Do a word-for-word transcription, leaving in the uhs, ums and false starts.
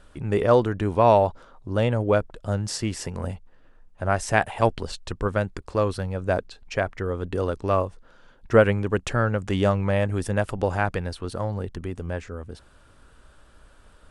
the elder Duval, Lena wept unceasingly, and I sat helpless to prevent the closing of that chapter of idyllic love, dreading the return of the young man whose ineffable happiness was only to be the measure of his